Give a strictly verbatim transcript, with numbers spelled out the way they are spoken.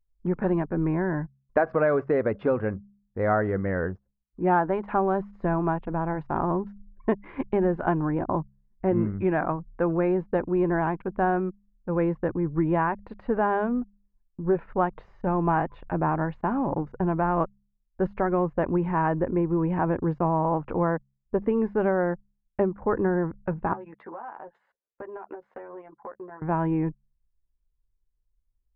You're putting up a mirror. That's what I always say about children. They are your mirrors. Yeah, they tell us so much about ourselves. It is unreal. And, mm. you know, the ways that we interact with them, the ways that we react to them reflect so much about ourselves and about the struggles that we had that maybe we haven't resolved, or the things that are important or of value to us, but not necessarily important or valued